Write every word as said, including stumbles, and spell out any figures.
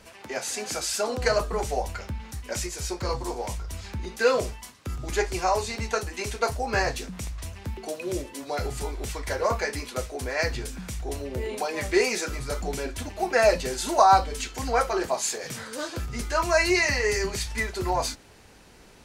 É a sensação que ela provoca. É a sensação que ela provoca. Então, o Jack in House ele tá dentro da comédia. Como uma, o, o funk carioca é dentro da comédia, como o Miami Bass é dentro da comédia, tudo comédia, é zoado, é tipo, não é pra levar a sério. Então aí o espírito nosso